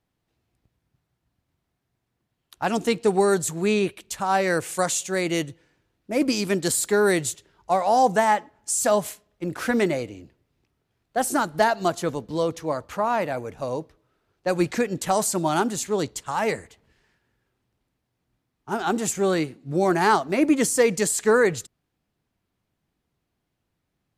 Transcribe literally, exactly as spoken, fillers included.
I don't think the words weak, tired, frustrated, maybe even discouraged are all that self-incriminating. That's not that much of a blow to our pride, I would hope, that we couldn't tell someone, I'm just really tired. I'm just really worn out. Maybe to say discouraged.